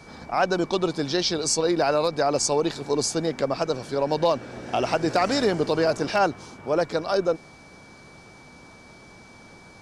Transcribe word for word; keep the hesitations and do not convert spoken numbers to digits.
عدم قدرة الجيش الإسرائيلي على الرد على الصواريخ الفلسطينية كما حدث في رمضان على حد تعبيرهم بطبيعة الحال، ولكن أيضا